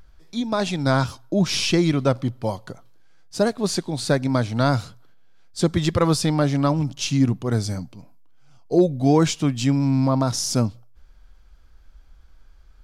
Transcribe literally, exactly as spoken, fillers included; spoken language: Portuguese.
imaginar o cheiro da pipoca. Será que você consegue imaginar? Se eu pedir para você imaginar um tiro, por exemplo, ou o gosto de uma maçã.